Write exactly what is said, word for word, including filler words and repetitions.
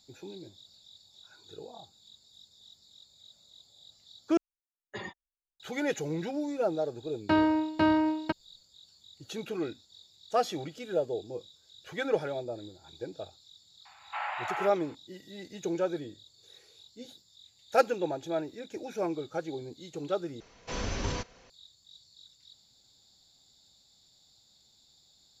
숨으면 안 들어와. 그 소견의 종주국이라는 나라도 그랬는데 이 진토를 다시 우리끼리라도 뭐 투견으로 활용한다는 건 안 된다. 어떻게 하면 이, 이, 이 종자들이 이 단점도 많지만 이렇게 우수한 걸 가지고 있는 이 종자들이